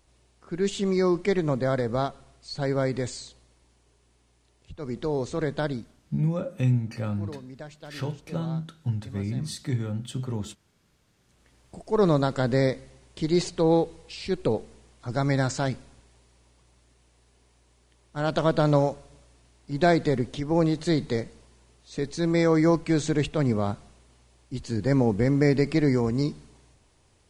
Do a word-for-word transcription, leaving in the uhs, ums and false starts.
苦しみを受けるのであれば幸いです。人々を恐れたり、Nur England, Schottland und Wales gehören zu Großbritannien. 心の中でキリストを主と崇めなさい。あなた方の抱いている希望について説明を要求する人にはいつでも弁明できるように